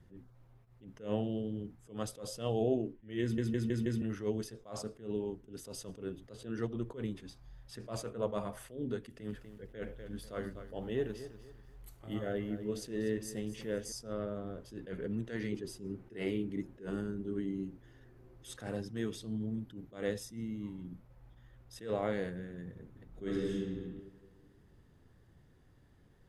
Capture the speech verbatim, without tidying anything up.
Então, foi uma situação, ou mesmo, mesmo, mesmo, mesmo no jogo, você passa pelo, pela situação, por exemplo, está sendo o jogo do Corinthians, você passa pela Barra Funda, que tem, tem perto do estádio do Palmeiras, ah, e aí, aí você, você sente essa... É, é muita gente, assim, no trem, gritando, e os caras, meu, são muito... Parece, sei lá, é, é coisa de...